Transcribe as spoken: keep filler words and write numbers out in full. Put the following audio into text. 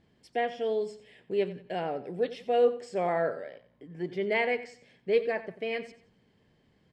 specials. We have uh, rich folks are the genetics. They've got the fancy